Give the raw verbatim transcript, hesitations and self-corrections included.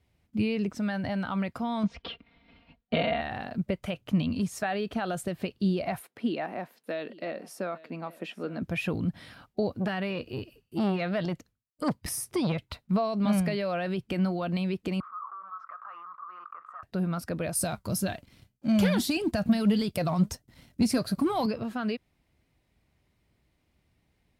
Det är liksom en, en amerikansk eh, beteckning. I Sverige kallas det för E F P, efter eh, sökning av försvunnen person. Och där är, är väldigt uppstyrt vad man ska mm. göra, vilken ordning, vilken information man ska ta in, på vilket sätt och hur man ska börja söka och sådär. Mm. Kanske inte att man gjorde likadant. Vi ska också komma ihåg, vad fan det är